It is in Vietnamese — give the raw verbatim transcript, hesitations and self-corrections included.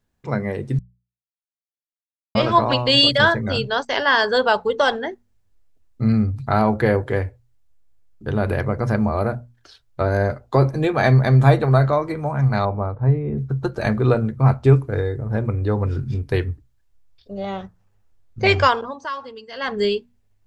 là ngày chính đó Cái là hôm mình có có đi sẽ đó sẽ thì ngỡ. nó sẽ là rơi vào cuối tuần đấy. Ừ. À, ok ok, vậy là đẹp và có thể mở đó. Ờ, có nếu mà em em thấy trong đó có cái món ăn nào mà thấy thích thích thì em cứ lên kế hoạch trước rồi có thể mình vô mình, mình tìm. Dạ. Thế Ừ. còn hôm sau thì mình sẽ làm gì?